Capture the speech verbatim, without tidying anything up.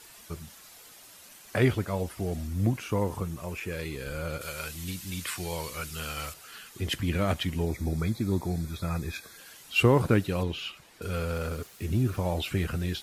eigenlijk al voor moet zorgen als jij uh, uh, niet, niet voor een uh, inspiratieloos momentje wil komen te staan, is zorg dat je als, uh, in ieder geval als veganist,